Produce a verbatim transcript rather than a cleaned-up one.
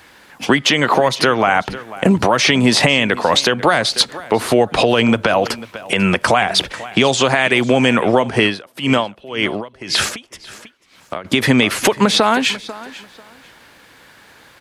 reaching across their lap and brushing his hand across their breasts before pulling the belt in the clasp. He also had a woman rub his, a female employee rub his feet, uh, give him a foot massage,